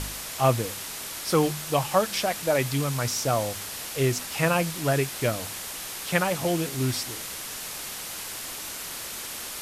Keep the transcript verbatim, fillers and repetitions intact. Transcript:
of it. So the heart check that I do on myself is, can I let it go? Can I hold it loosely?